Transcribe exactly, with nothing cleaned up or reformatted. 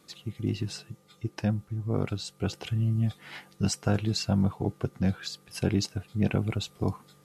Экономический кризис и темпы его распространения застали самых опытных специалистов мира врасплох.